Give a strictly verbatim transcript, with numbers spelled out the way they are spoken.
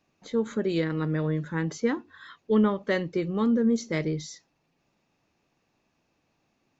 oferia en la meua infància un autèntic món de misteris.